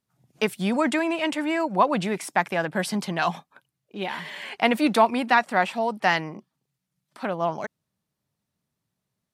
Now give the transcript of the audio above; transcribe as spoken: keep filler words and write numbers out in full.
if you were doing the interview, what would you expect the other person to know? Yeah. And if you don't meet that threshold, then put a little more